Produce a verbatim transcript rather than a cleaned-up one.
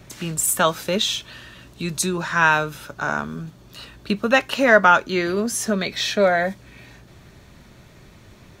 being selfish. You do have um, people that care about you, so make sure